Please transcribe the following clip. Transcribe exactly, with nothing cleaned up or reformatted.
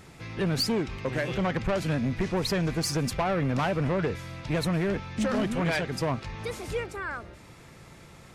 in a suit, okay, looking like a president, and people are saying that this is inspiring them. I haven't heard it. You guys want to hear it? Sure. It's only twenty okay. seconds long. This is your time.